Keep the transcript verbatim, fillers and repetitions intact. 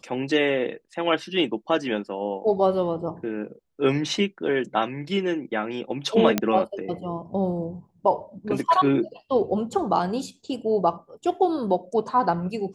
경제 생활 수준이 높아지면서 어, 맞아, 맞아. 그 음식을 남기는 양이 엄청 어, 많이 맞아, 늘어났대. 맞아. 어. 막, 뭐 근데 그, 사람들이 또 엄청 많이 시키고, 막 조금 먹고 다 남기고